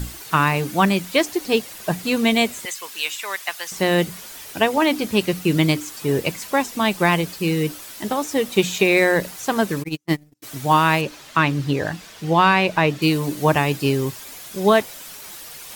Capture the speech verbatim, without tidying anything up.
I wanted just to take a few minutes. This will be a short episode, but I wanted to take a few minutes to express my gratitude and also to share some of the reasons why I'm here, why I do what I do, what